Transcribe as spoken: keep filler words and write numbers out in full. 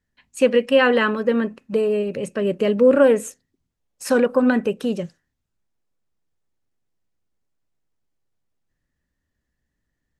Siempre que hablamos de, man- de espagueti al burro es solo con mantequilla.